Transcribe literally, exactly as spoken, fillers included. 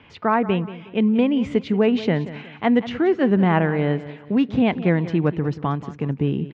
describing in many situations. And the truth of the matter is, we can't guarantee what the response is going to be.